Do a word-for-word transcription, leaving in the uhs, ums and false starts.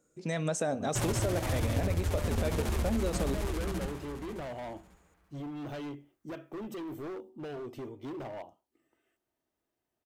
تنام مثلا، اصل بص اقول لك حاجه، انا جيت في وقت الفجر بنزل اصلي.無條件投降，而唔係日本政府無條件投降。